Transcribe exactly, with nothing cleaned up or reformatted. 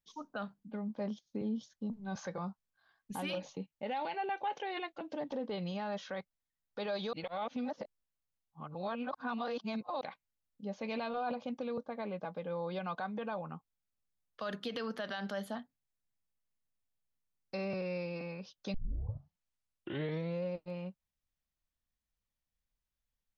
Justo, Rumpelstiltskin, no sé cómo, algo Sí, así. Era buena la cuatro, yo la encontré entretenida de Shrek, pero yo tiraba fin de semana, no los amo de en otra. Yo sé que la dos a la gente le gusta caleta, pero yo no cambio la uno. ¿por qué te gusta tanto esa? Eh, ¿quién- eh,